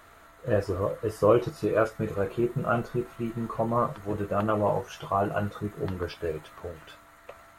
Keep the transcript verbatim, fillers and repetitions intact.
Es sollte zuerst mit Raketenantrieb fliegen, wurde dann aber auf Strahlantrieb umgestellt.